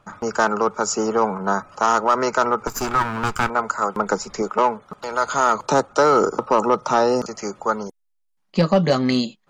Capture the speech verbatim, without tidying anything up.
มีการลดภาษีลงนะถ้าหากว่ามีการลดภาษีลงในการนำเข้ามันก็สิถูกลงในราคาแท็กเตอร์พวกรถไถสิถูกกว่านี้เกี่ยวกับเรื่องนี้